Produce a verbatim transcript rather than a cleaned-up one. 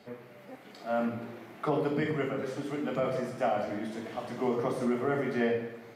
um, called The Big River. This was written about his dad, who used to have to go across the river every day